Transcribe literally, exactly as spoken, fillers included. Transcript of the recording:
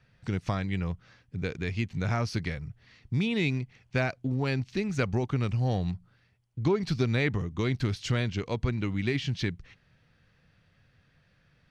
going to find, you know, the, the heat in the house again. Meaning that when things are broken at home, going to the neighbor, going to a stranger, open the relationship,